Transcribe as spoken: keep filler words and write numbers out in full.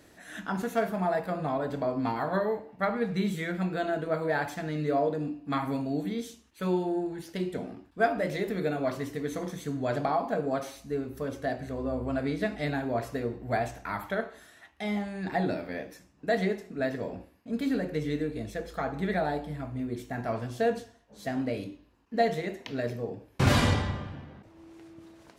I'm so sorry for my lack of knowledge about Marvel. Probably this year I'm gonna do a reaction in the, all the Marvel movies, so stay tuned. Well, that's it. We're gonna watch this T V show to see what it's about. I watched the first episode of WandaVision and I watched the rest after, and I love it. That's it. Let's go. In case you like this video, you can subscribe, give it a like, and help me reach ten thousand subs someday. That's it. Let's go.